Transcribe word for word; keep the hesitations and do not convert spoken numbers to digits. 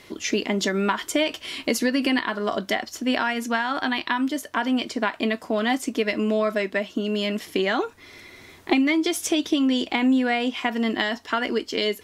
sultry and dramatic. It's really going to add a lot of depth to the eye as well, and I am just adding it to that inner corner to give it more of a bohemian feel. I'm then just taking the M U A Heaven and Earth palette, which is